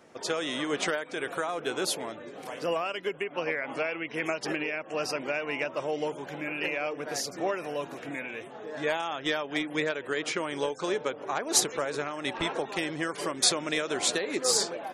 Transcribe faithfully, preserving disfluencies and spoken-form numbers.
I'll tell you, you attracted a crowd to this one. There's a lot of good people here. I'm glad we came out to Minneapolis. I'm glad we got the whole local community out with the support of the local community. Yeah, yeah, we, we had a great showing locally, but I was surprised at how many people came here from so many other states.